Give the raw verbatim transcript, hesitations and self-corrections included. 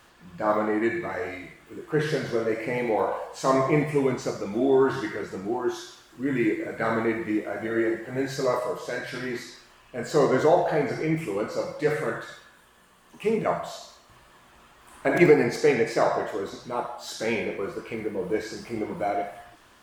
dominated by the Christians when they came, or some influence of the Moors, because the Moors really uh, dominated the Iberian Peninsula for centuries. And so there's all kinds of influence of different kingdoms. And even in Spain itself, which was not Spain, it was the kingdom of this and kingdom of that.